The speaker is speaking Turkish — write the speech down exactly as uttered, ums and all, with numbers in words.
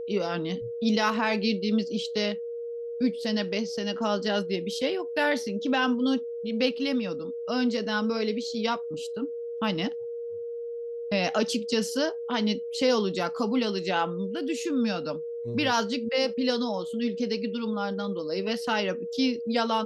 Yani illa her girdiğimiz işte üç sene beş sene kalacağız diye bir şey yok, dersin ki ben bunu beklemiyordum. Önceden böyle bir şey yapmıştım. Hani e, açıkçası hani şey olacak, kabul alacağımı da düşünmüyordum. Hı-hı. Birazcık B planı olsun ülkedeki durumlardan dolayı vesaire ki yalan